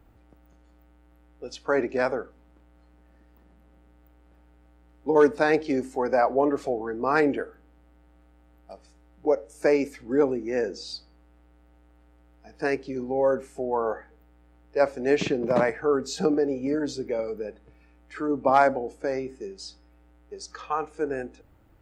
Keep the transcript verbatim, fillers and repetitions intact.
Let's pray together. Lord, thank you for that wonderful reminder of what faith really is. I thank you, Lord, for definition that I heard so many years ago, that true Bible faith is, is confident